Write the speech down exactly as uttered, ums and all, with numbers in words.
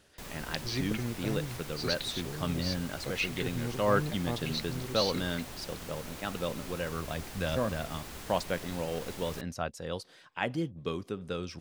And I do feel it for the reps who come in, especially getting their start. You mentioned business development, sales development, account development, whatever, like the, sure. the um, prospecting role as well as inside sales. I did both of those